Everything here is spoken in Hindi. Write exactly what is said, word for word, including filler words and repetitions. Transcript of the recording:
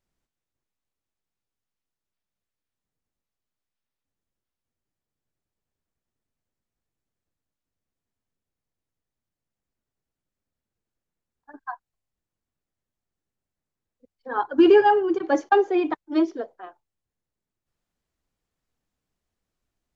अच्छा, वीडियो गेम मुझे बचपन से ही टाइम वेस्ट लगता है।